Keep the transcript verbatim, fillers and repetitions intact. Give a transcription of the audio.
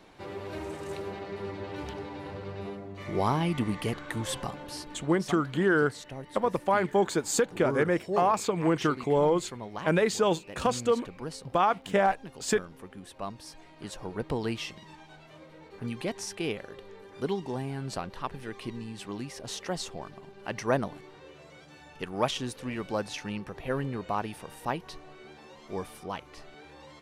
Why do we get goosebumps? It's winter gear. How about the fine folks at Sitka? They make awesome winter clothes, and they sell custom Bobcat Sit. For goosebumps is horripilation. When you get scared, little glands on top of your kidneys release a stress hormone, adrenaline. It rushes through your bloodstream, preparing your body for fight or flight.